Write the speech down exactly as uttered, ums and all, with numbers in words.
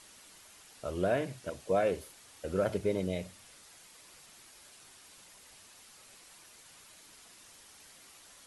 والله طب كويس. طب رحت فين هناك؟